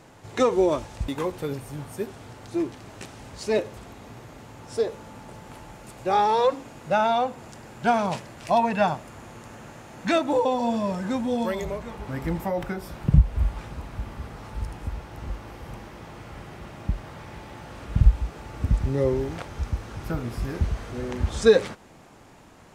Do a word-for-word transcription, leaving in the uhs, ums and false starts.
Good boy. You go to the zoo. Sit. Zoo. Sit. Sit. Down, down, down. All the way down. Good boy. Good boy. Bring him up. Make him focus. No. Tell him sit. No. Sit.